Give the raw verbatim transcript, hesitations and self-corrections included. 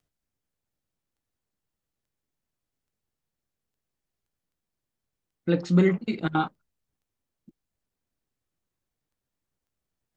Flexibility, हाँ।